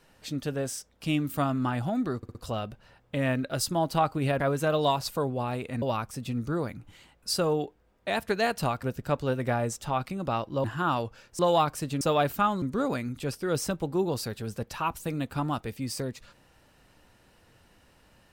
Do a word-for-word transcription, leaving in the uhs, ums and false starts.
To this came from my homebrew club and a small talk we had. I was at a loss for why and low oxygen brewing. So after that talk with a couple of the guys talking about low how low oxygen. So I found brewing just through a simple Google search. It was the top thing to come up if you search